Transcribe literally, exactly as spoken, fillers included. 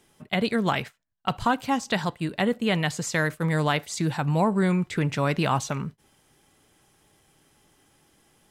Edit Your Life, a podcast to help you edit the unnecessary from your life so you have more room to enjoy the awesome.